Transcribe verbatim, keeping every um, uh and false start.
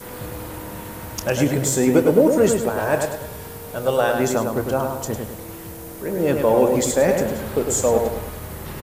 as you can see, but the water is bad and the land is unproductive. Bring me a bowl, he said, and put salt